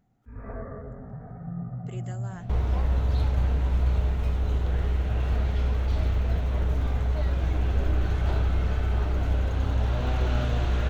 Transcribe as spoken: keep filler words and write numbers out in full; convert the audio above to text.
Предала.